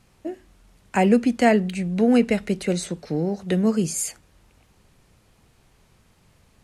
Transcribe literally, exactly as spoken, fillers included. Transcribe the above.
à l'hôpital du Bon et Perpétuel Secours de Maurice.